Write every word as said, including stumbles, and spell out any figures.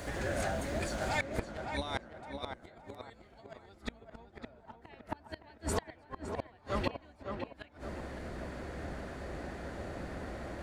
Line, line. Let's do the polka. Okay, once it, once it starts, let's do it.